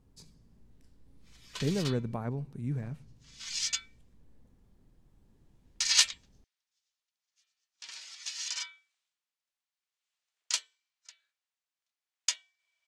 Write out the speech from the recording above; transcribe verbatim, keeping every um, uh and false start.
They never read the Bible, but you have.